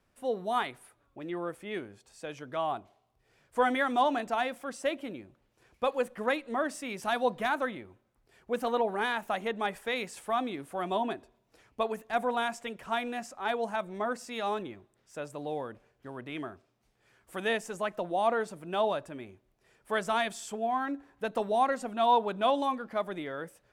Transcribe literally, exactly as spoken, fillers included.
faithful wife when you were refused, says your God. For a mere moment I have forsaken you, but with great mercies I will gather you. With a little wrath I hid my face from you for a moment, but with everlasting kindness I will have mercy on you, says the Lord, your Redeemer. For this is like the waters of Noah to me. For as I have sworn that the waters of Noah would no longer cover the earth,